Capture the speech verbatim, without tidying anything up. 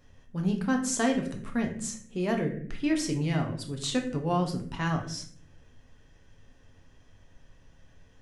When he caught sight of the prince, he uttered piercing yells which shook the walls of the palace.